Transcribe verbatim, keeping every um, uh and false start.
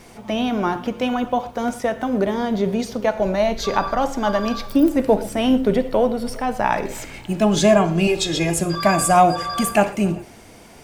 Tema que tem uma importância tão grande, visto que acomete aproximadamente quinze por cento de todos os casais. Então, geralmente, Jéssica, é um casal que está tentando